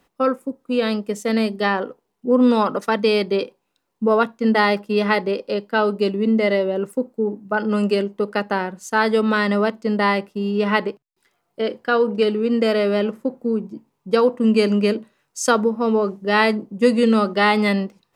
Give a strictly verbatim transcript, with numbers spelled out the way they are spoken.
hol fukkiyanke Sénégal ɓurnoɗo fadede mo wattindaki yahde e kawgel winderewel fukku bannogel to Qatar. Sadio Mane wattindaki yahde e kawgel winderewel fukku jawtungel ngel sabu homo ga jogino gañande.